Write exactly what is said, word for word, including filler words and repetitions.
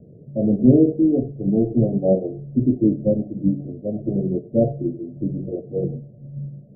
A majority of promotional novels typically tend to be conventionally accepted in physical form.